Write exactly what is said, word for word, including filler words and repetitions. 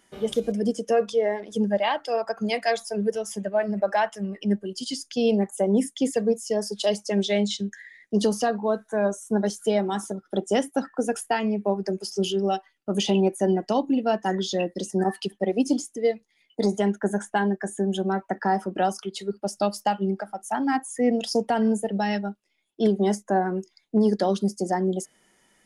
Если подводить итоги января, то, как мне кажется, он выдался довольно богатым и на политические, и на акционистские события с участием женщин. Начался год с новостей о массовых протестах в Казахстане. Поводом послужило повышение цен на топливо, а также перестановки в правительстве. Президент Казахстана Касым-Жомарт Токаев убрал с ключевых постов ставленников отца нации Нурсултана Назарбаева, и вместо них должности заняли